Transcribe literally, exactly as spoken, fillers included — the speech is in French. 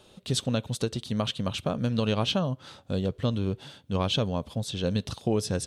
Qu'est-ce qu'on a constaté qui marche, qui marche pas, même dans les rachats. Hein. Euh, y a plein de, de rachats. Bon, après, on sait jamais trop, c'est assez